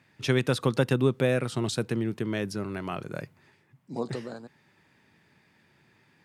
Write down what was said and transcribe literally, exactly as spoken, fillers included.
Ci avete ascoltati a due per, sono sette minuti e mezzo, non è male, dai. Molto bene.